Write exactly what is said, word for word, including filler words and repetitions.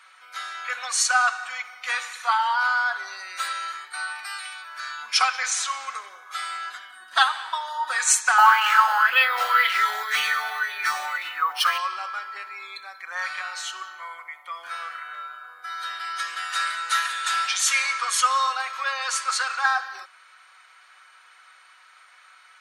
che non sa più che fare, non c'ha nessuno da dove stare. C'ho la bandierina greca sul monitor, ci sito sola in questo serraglio.